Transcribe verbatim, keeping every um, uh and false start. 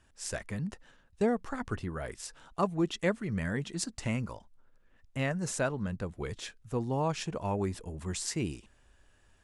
Second, there are property rights, of which every marriage is a tangle, and the settlement of which the law should always oversee.